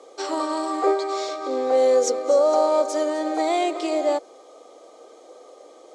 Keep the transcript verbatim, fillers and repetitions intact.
Heart invisible to the naked eye.